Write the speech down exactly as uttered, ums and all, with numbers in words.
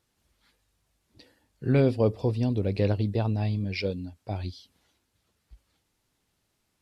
L'œuvre provient de la galerie Bernheim Jeunes, Paris.